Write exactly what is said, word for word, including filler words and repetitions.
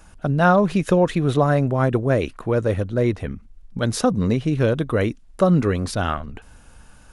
and now he thought he was lying wide awake where they had laid him, when suddenly he heard a great thundering sound.